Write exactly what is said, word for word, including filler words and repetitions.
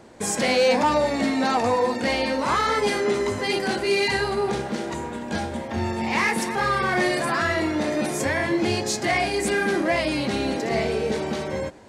Stay home the whole day long and think of you. As far as I'm concerned, each day's a rainy day.